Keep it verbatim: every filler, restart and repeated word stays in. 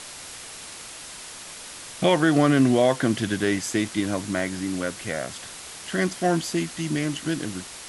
Hello everyone, and welcome to today's Safety and Health Magazine webcast. Transform safety management and